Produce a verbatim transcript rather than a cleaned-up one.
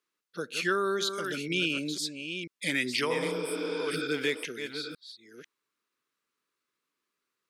procurers of the means and enjoying the victories.